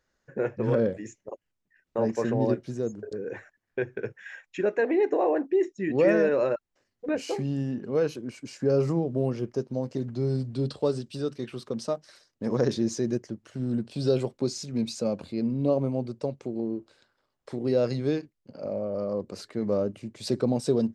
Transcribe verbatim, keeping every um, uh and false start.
One Ouais, Piece. Non, non, avec ses franchement, mille One Piece. épisodes. euh, Tu l'as terminé, toi, One Piece? Tu, tu es. Ouais, euh, Combien de je temps? suis, ouais, je, je- je suis à jour. Bon, j'ai peut-être manqué deux, deux, trois épisodes, quelque chose comme ça. Mais ouais, j'ai essayé d'être le plus, le plus à jour possible, même si ça m'a pris énormément de temps pour, euh, pour y arriver. Euh, parce que bah, tu, tu sais comment c'est One